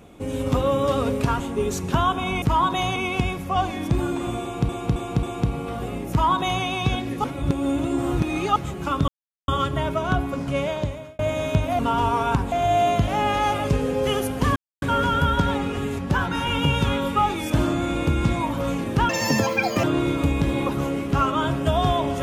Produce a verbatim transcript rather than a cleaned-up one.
Oh, cat is coming, coming for you. Coming for you. Come on, never forget. My head is coming, coming for you. Coming for you. Come on, no.